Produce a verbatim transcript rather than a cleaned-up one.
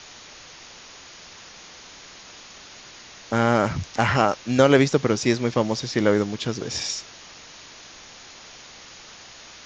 Ah, ajá, no la he visto, pero sí es muy famoso y sí la he oído muchas veces.